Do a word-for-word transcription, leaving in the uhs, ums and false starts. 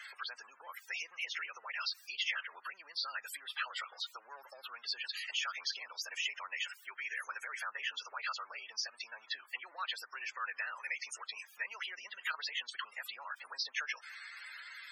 presents a new book, The Hidden History of the White House. Each chapter will bring you inside the fierce power struggles, the world-altering decisions, and shocking scandals that have shaped our nation. You'll be there when the very foundations of the White House are laid in seventeen ninety-two, and you'll watch as the British burn it down in eighteen fourteen. Then you'll hear the intimate conversations between F D R and Winston Churchill.